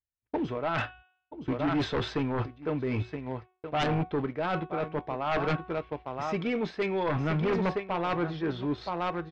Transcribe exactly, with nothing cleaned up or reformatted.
Vamos orar? Vamos orar. Pedir isso ao Senhor também. Senhor. Pai, muito obrigado pela Tua palavra. Pela tua palavra. Seguimos, Senhor, na mesma palavra de Jesus.